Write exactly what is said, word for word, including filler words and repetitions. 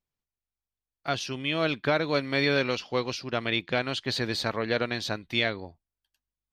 Asumió el cargo en medio de los Juegos Suramericanos que se desarrollaron en Santiago.